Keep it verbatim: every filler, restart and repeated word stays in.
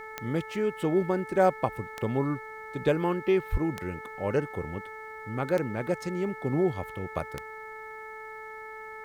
مےٚ چھ ژٔووُہ منٛترٛا پَفڈ توٚمُل تہٕ ڈٮ۪ل مانٹے فروٗٹ ڈرٛنٛک آرڈر کوٚرمُت مگر مےٚ گژھَن یِم کنُوُہ ہفتو پتہٕ۔